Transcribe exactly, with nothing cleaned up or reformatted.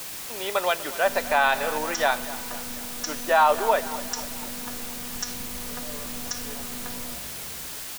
พรุ่งนี้มันวันหยุดราชการเนี่ยรู้หรือยังหยุดยาวด้วย